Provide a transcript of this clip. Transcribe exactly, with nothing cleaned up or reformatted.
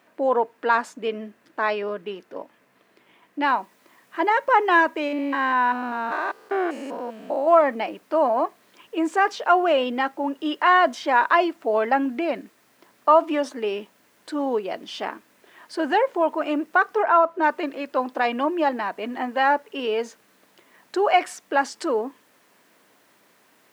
puro plus din tayo dito. Now, hanapan natin ang uh, or na ito in such a way na kung i-add siya ay four lang din. Obviously, two yan siya. So therefore, kung i-factor out natin itong trinomial natin, and that is two x plus two,